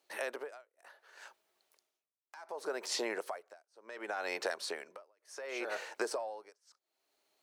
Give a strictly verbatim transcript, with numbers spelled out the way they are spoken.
And Apple's going to continue to fight that, so maybe not anytime soon. But like, say sure. this all gets